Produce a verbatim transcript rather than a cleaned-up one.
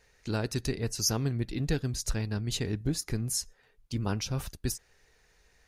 leitete er zusammen mit Interimstrainer Michael Büskens die Mannschaft bis